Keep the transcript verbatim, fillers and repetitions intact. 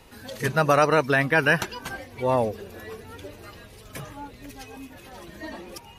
कितना बड़ा बड़ा ब्लैंकेट है, वाओ।